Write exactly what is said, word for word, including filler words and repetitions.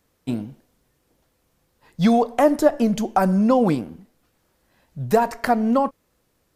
You enter into a knowing that cannot